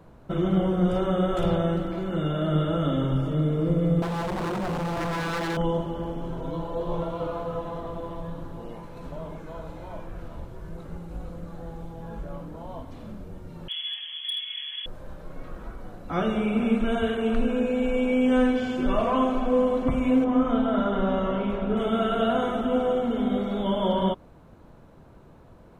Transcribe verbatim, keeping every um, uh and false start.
عينا يشرب بها عباد الله